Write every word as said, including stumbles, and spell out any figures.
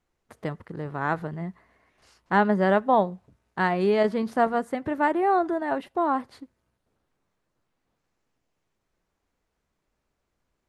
o tempo que levava, né? Ah, mas era bom. Aí a gente tava sempre variando, né, o esporte.